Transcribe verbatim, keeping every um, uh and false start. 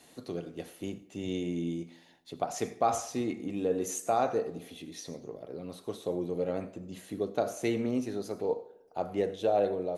Soprattutto per gli affitti, cioè, pa- se passi il- l'estate è difficilissimo trovare. L'anno scorso ho avuto veramente difficoltà, sei mesi sono stato a viaggiare con la